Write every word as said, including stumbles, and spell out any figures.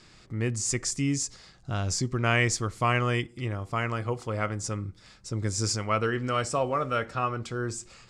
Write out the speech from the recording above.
mid sixties. Uh, super nice. We're finally, you know, finally, hopefully having some some consistent weather. Even though I saw one of the commenters